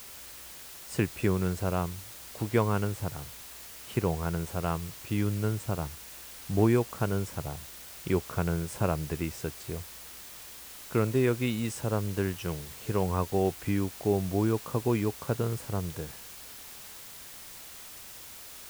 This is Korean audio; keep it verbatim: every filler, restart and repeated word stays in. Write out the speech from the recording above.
슬피 우는 사람, 구경하는 사람, 희롱하는 사람, 비웃는 사람, 모욕하는 사람, 욕하는 사람들이 있었지요. 그런데 여기 이 사람들 중 희롱하고 비웃고 모욕하고 욕하던 사람들,